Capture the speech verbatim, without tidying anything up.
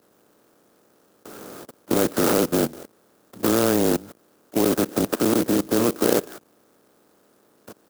like your husband, Brian, was a completely Democrat.